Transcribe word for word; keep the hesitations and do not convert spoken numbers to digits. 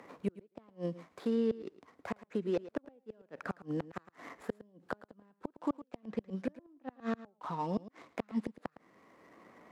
อยู่ด้วยกันที่ ไทย พี บี เอส เรดิโอ ดอท คอม นะคะซึ่งก็จะมาพูดคุยกันถึงเรื่องราวของการศึกษา